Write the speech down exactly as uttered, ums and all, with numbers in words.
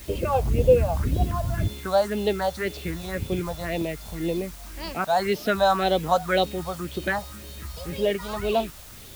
तो गाइस हमने मैच वैच खेल लिया है, फुल मजा आया मैच खेलने में। गाइस इस समय हमारा बहुत बड़ा पोपट उड़ चुका है। इस लड़की ने बोला